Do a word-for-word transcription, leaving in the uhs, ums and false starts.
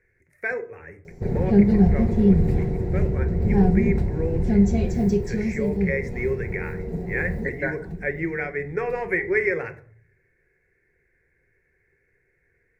felt like the marketing problem felt like you were being brought in to showcase the other guy, yeah? And you, were, and you were having none of it, were you, lad?